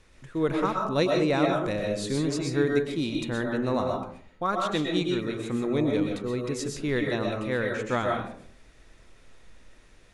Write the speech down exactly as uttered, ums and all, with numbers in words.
who had hopped lightly out of bed as soon as he heard the key turned in the lock, watched him eagerly from the window till he disappeared down the carriage drive.